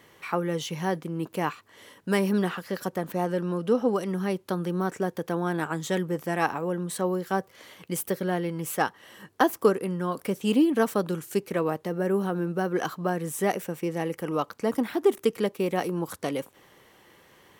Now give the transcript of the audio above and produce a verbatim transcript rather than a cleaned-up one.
حول جهاد النكاح. ما يهمنا حقيقة في هذا الموضوع هو أنه هاي التنظيمات لا تتوانى عن جلب الذرائع والمسوغات لاستغلال النساء. أذكر أنه كثيرين رفضوا الفكرة واعتبروها من باب الأخبار الزائفة في ذلك الوقت، لكن حضرتك لك رأي مختلف.